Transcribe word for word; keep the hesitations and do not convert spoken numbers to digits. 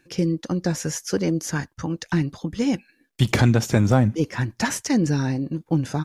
Kind und das ist zu dem Zeitpunkt ein Problem. Wie kann das denn sein? Wie kann das denn sein? Unver-